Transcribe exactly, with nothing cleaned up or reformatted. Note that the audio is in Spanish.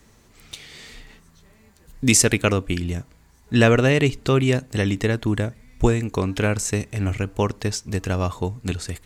Dice Ricardo Piglia: la verdadera historia de la literatura puede encontrarse en los reportes de trabajo de los escritores.